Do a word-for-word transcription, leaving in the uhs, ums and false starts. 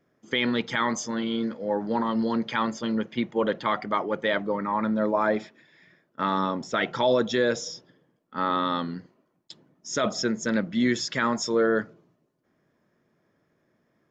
family counseling or one-on-one counseling with people to talk about what they have going on in their life, um, psychologists, um, substance and abuse counselor,